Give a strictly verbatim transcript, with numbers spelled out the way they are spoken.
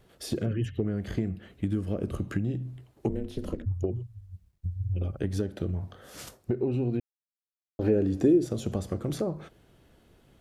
Si un riche commet un crime, il devra être puni au même titre qu'un pauvre. Voilà, exactement. Mais aujourd'hui, en réalité, ça ne se passe pas comme ça.